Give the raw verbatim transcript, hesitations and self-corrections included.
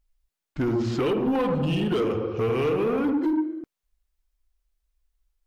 Does someone need a hug?